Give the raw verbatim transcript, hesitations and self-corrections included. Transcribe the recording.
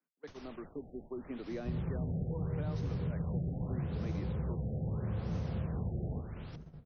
Record number of hits this weekend at the Ames Gala, twelve thousand of that.